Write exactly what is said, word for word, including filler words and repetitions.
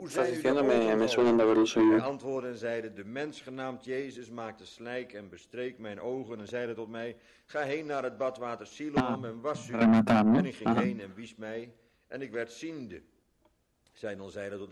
Estás diciéndome, me suenan de haberlos oído. Hij antwoordde en zeide, de mens genaamd Jezus maakte slijk en bestreek mijn ogen en zeide tot mij, ga heen naar het badwater Siloam en was u. En ik ging heen en wies mij en ik werd ziende. Zij dan zeiden tot